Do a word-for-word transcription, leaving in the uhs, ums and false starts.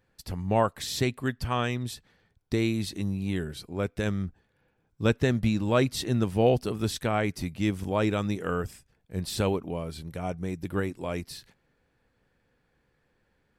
to mark sacred times, days, and years. Let them, let them be lights in the vault of the sky to give light on the earth. And so it was. And God made the great lights.